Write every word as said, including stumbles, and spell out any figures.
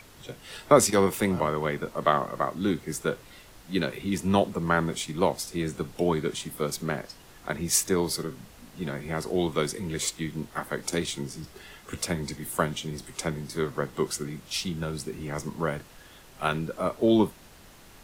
That's the other thing, by the way, that about about Luke is that, you know, he's not the man that she lost. He is the boy that she first met, and he's still sort of, you know, he has all of those English student affectations. He's pretending to be French, and he's pretending to have read books that he, she knows that he hasn't read, and uh, all of